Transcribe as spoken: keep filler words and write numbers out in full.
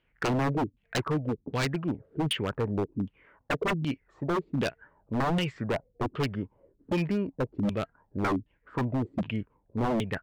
ꯀꯩꯅꯣꯒꯤ ꯑꯩꯈꯣꯏꯒꯤ ꯈ꯭ꯋꯥꯏꯗꯒꯤ ꯐ꯭ꯔꯦꯁ ꯋꯥꯇꯔ ꯂꯦꯛꯅꯤ ꯑꯩꯈꯣꯏꯒꯤ ꯁꯤꯗꯩꯁꯤꯗ ꯃꯥꯡꯉꯩꯁꯤꯗ ꯑꯩꯈꯣꯏꯒꯤ ꯐꯨꯝꯗꯤ ꯇꯆꯤꯡꯕ ꯂꯩ ꯐꯨꯝꯗꯤꯁꯤꯒꯤ ꯃꯥꯏꯗ